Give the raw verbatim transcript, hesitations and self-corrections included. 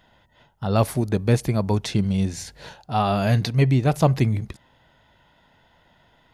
Alafu, the best thing about him is, uh, and maybe that's something